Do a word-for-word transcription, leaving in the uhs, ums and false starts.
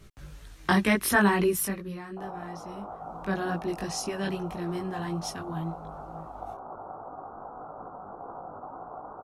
Aquests salaris serviran de base per a l'aplicació de l'increment de l'any següent.